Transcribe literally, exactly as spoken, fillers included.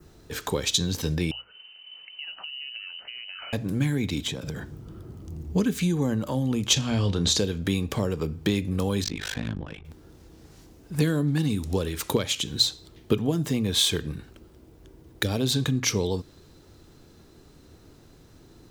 If questions than these hadn't married each other. What if you were an only child instead of being part of a big, noisy family? There are many what-if questions, but one thing is certain. God is in control of